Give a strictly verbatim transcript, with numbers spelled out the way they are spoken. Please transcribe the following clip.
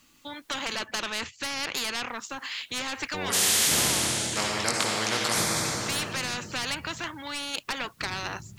juntos, el atardecer, y era rosa, y es así como... Uy, no, muy loco, muy loco. Sí, pero salen cosas muy alocadas.